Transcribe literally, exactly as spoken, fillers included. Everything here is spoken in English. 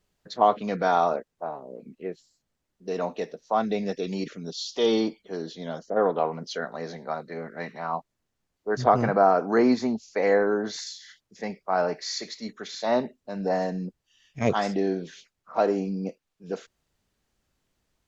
talking about um, if they don't get the funding that they need from the state, because you know the federal government certainly isn't going to do it right now. They're talking Hmm. about raising fares, I think by like sixty percent, and then Yikes. kind of cutting the